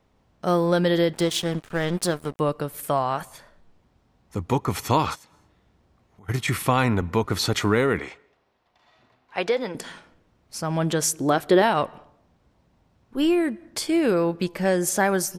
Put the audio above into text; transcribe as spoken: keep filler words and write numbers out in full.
A limited edition print of the Book of Thoth. The Book of Thoth? Where did you find a book of such rarity? I didn't. Someone just left it out. Weird, too, because I was